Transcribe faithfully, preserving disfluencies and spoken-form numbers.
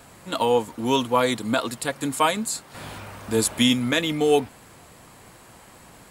of worldwide metal detecting finds. There's been many more